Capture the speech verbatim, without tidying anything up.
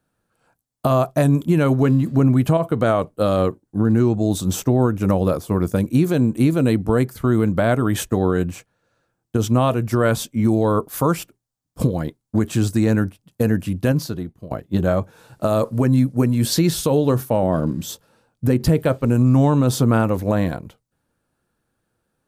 Uh, and, you know, when when we talk about uh, renewables and storage and all that sort of thing, even even a breakthrough in battery storage does not address your first point, which is the energy energy density point. You know, uh, when you when you see solar farms, they take up an enormous amount of land.